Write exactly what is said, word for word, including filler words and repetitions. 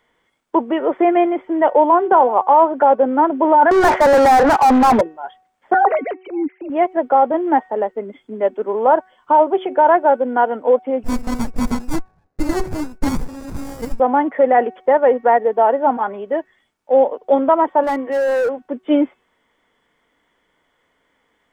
bu feminizmdə olan dalğa ağ qadınlar bunların məsələlərini anlamırlar. Sadəcə cinsiyyət və qadın məsələsinin üstündə dururlar. Halbuki qara qadınların ortaya zaman köləlikdə və bərdədarı zamanı idi. O, onda məsələn e, bu cins